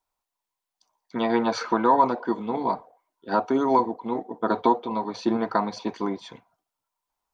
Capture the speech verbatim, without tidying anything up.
Княгиня схвильовано кивнула й Гатило гукнув у перетоптану весільниками світлицю.